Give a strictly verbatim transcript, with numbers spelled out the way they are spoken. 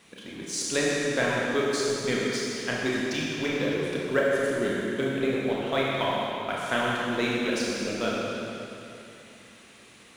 With splendidly bound books and mirrors, and with a deep window of the breadth of the room opening upon Hyde Park, I found Lady Blessington alone.